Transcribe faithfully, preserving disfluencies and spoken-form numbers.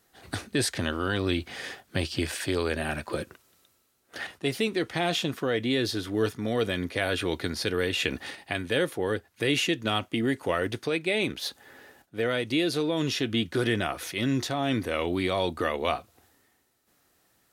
This can really make you feel inadequate. They think their passion for ideas is worth more than casual consideration, and therefore they should not be required to play games. Their ideas alone should be good enough. In time, though, we all grow up.